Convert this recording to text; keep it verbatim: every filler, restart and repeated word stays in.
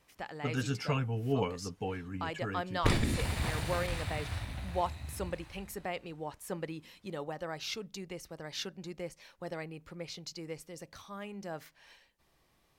if that allows. But there's you a tribal war of the boy reiterated. I'm not sitting here worrying about what somebody thinks about me, what somebody, you know, whether I should do this, whether I shouldn't do this, whether I need permission to do this. There's a kind of